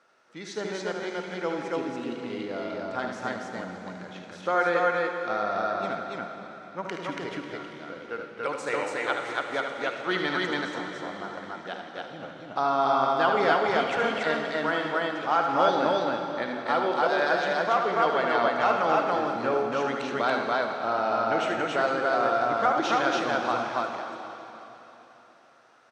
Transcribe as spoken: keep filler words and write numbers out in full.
If you send in that payment, you always give me a uh, time stamp when that you started. Uh, you know, you know, don't get too picky. Don't say, don't say, you have three minutes. Three minutes. Yeah, yeah, you know. Uh, now we have, we have Patron and, and brand, brand Todd Nolan. Nolan. And, and I will, I will, as you probably know by now, Todd Nolan, no, no shrinking violet, uh, no shrinking violet. You probably should have a podcast.